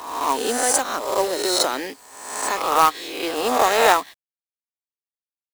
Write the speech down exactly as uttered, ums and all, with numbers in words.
應該執行高嘅標準。沙琪話，如同英國一樣，